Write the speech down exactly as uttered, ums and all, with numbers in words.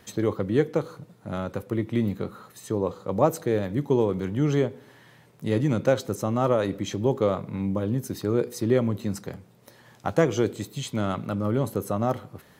в четырех объектах. Это в поликлиниках в селах Аббатское, Викулово, Бердюжье и один этаж стационара и пищеблока больницы в селе, в селе Амутинское. А также частично обновлен стационар